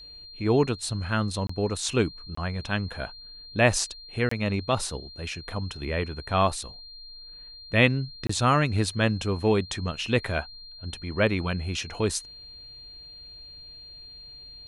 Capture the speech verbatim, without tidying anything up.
He ordered some hands on board a sloop lying at anchor, lest, hearing any bustle, they should come to the aid of the castle. Then, desiring his men to avoid too much liquor, and to be ready when he should hoist